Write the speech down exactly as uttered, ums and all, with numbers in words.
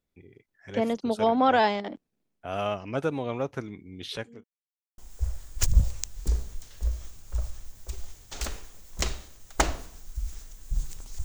يعني عرفت كانت توصلي في مغامرة الاخر. يعني. اه عامة المغامرات ال- مش شكل.